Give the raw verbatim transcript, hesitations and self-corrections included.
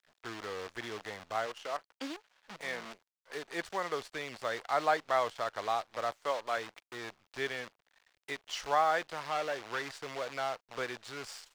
through the video game BioShock. Mm-hmm. And it, it's one of those things, like, I like BioShock a lot, but I felt like it didn't, it tried to highlight race and whatnot, but it just